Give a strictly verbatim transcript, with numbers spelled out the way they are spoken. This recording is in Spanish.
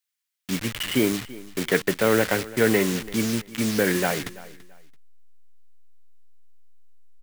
y Big Sean interpretaron la canción en Jimmy Kimmel Live.